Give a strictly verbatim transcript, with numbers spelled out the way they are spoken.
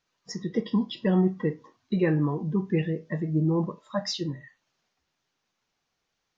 Cette technique permettait également d'opérer avec des nombres fractionnaires.